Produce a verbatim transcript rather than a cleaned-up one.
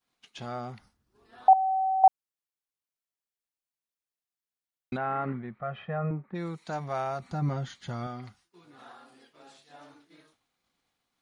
Cha Nan vipashyanti utava tamascha